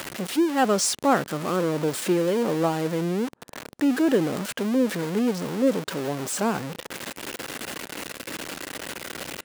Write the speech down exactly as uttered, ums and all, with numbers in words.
If you have a spark of honorable feeling alive in you, be good enough to move your leaves a little to one side.